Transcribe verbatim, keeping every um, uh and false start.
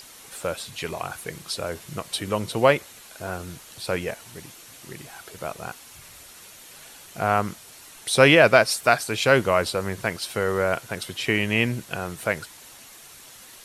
first of July, I think. So not too long to wait. Um, so yeah, really, really happy about that. Um, so yeah, that's that's the show, guys. I mean, thanks for uh, thanks for tuning in. Um, thanks